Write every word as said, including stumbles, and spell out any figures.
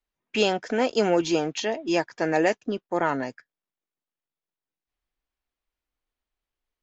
piękne i młodzieńcze, jak ten letni poranek.